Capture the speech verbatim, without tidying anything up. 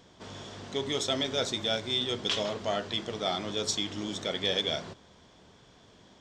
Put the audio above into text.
ਕਿਉਂਕਿ ਉਹ ਸਮਝਦਾ ਸੀਗਾ ਕਿ ਜੋ ਬਤੌਰ ਪਾਰਟੀ ਪ੍ਰਧਾਨ ਉਹ ਜਦ ਸੀਟ ਲੂਜ਼ ਕਰ ਗਿਆ ਹੈਗਾ